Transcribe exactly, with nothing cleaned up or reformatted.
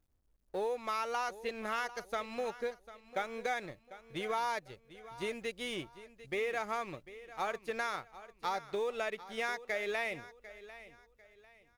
ओ माला सिन्हाक सम्मुख कंगन, रिवाज, जिंदगी, बेरहम, अर्चना आ दो लड़कियां कयलनि।